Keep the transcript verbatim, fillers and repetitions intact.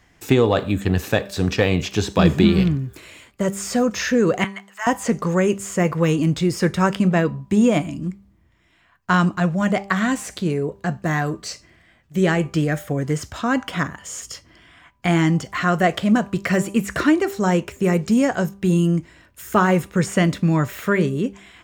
feel like you can affect some change just by mm-hmm. being. That's so true. And that's a great segue into, so talking about being, um, I want to ask you about the idea for this podcast and how that came up, because it's kind of like the idea of being five percent more free